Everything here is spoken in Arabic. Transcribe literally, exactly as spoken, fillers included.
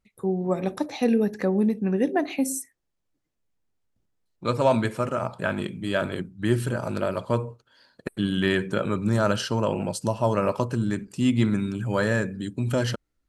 وعلاقات حلوة اتكونت من غير ما نحس. ده طبعا بيفرق يعني بي يعني بيفرق عن العلاقات اللي بتبقى مبنية على الشغل أو المصلحة، والعلاقات اللي بتيجي من الهوايات بيكون فيها